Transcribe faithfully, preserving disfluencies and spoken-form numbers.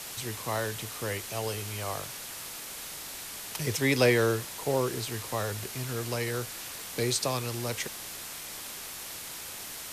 is required to create L A M E R. A three-layer core is required. The inner layer, based on electric